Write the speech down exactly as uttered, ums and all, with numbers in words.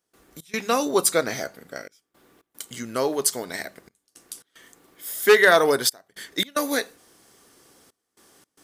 you know what's going to happen, guys. You know what's going to happen. Figure out a way to stop it. You know what?